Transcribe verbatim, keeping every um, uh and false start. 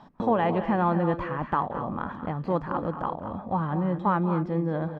后来就看到那个塔倒了嘛，两座塔都倒了，哇，那个画面真的